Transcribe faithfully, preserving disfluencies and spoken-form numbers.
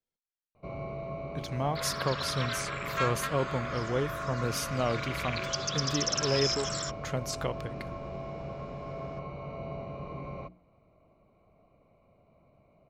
It marks Coxon's first album away from his now-defunct indie label Transcopic.